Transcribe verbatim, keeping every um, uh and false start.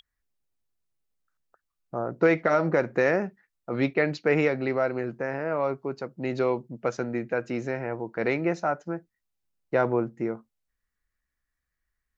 हाँ, तो एक काम करते हैं, वीकेंड्स पे ही अगली बार मिलते हैं और कुछ अपनी जो पसंदीदा चीजें हैं वो करेंगे साथ में। क्या बोलती हो?